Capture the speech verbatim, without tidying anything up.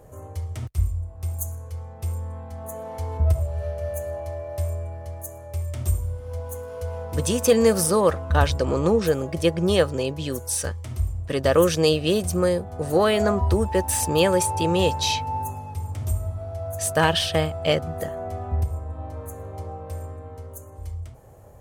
Бдительный взор каждому нужен, где гневные бьются. Придорожные ведьмы воинам тупят смелость и меч. Старшая Эдда.